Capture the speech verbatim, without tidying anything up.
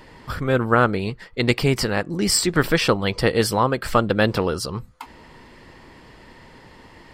Ahmed Rami indicates an at least superficial link to Islamic fundamentalism.